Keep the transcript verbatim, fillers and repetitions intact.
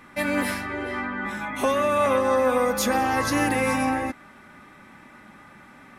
Oh, tragedy.